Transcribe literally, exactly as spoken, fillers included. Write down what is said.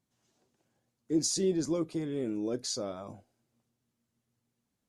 Its seat is located in Lexile.